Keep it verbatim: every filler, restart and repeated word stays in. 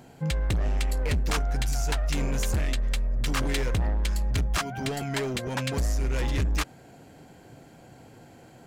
É dor que desatina sem doer. De tudo ao meu amor serei a ti.